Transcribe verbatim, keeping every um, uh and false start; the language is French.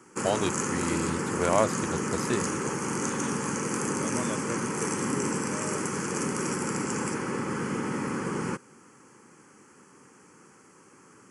Prendre et puis tu verras ce qui va se passer. Vraiment la vraie dictature,